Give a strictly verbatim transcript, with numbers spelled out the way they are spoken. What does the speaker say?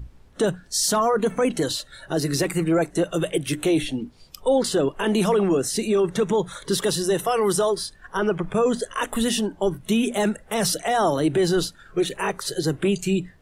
to Sarah de Freitas as Executive Director of Education. Also, Andy Hollingworth, C E O of Tuple, discusses their final results and the proposed acquisition of D M S L, a business which acts as a B T